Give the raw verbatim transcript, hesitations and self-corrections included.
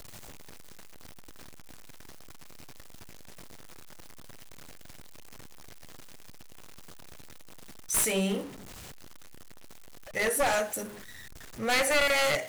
Sim, exato. Mas é,